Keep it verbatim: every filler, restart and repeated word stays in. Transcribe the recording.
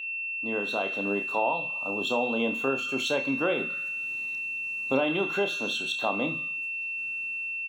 Near as I can recall, I was only in first or second grade. But I knew Christmas was coming.